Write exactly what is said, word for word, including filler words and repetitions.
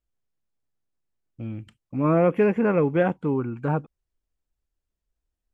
مم. ما كده كده لو بعته والذهب